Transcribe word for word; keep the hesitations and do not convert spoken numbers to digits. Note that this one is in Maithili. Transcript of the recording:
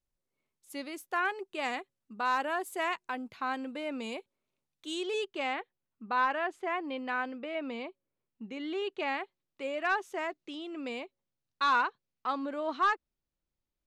सिविस्तानकेँ बारह सए अन्ठानबे मे, किलीकेँ बारह सए निनानबे मे, दिल्लीकेँ तेरह सए तीन मे आ अमरोहा